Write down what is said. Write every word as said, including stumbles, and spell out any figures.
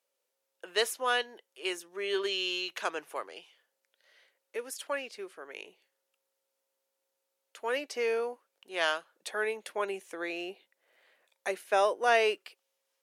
This one is really coming for me. It was twenty-two for me. twenty-two, yeah, turning twenty-three. I felt like